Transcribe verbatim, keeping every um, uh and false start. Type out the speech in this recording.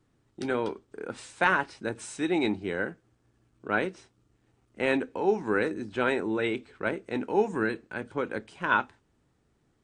you know, a fat that's sitting in here, right? And over it, a giant lake, right? And over it, I put a cap